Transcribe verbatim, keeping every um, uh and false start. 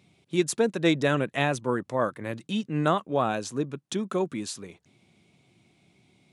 He had spent the day down at Asbury Park and had eaten not wisely but too copiously.